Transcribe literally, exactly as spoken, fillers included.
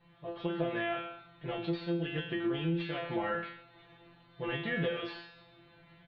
I'll click on that, and I'll just simply hit the green check mark. When I do this,